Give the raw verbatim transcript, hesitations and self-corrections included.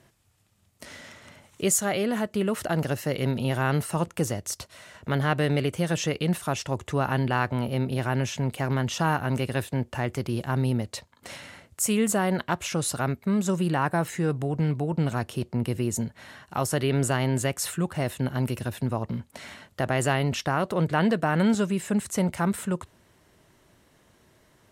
Israel hat die Luftangriffe im Iran fortgesetzt. Man habe militärische Infrastrukturanlagen im iranischen Kermanschah angegriffen, teilte die Armee mit. Ziel seien Abschussrampen sowie Lager für Boden-Boden-Raketen gewesen. Außerdem seien sechs Flughäfen angegriffen worden. Dabei seien Start- und Landebahnen sowie fünfzehn Kampfflugzeuge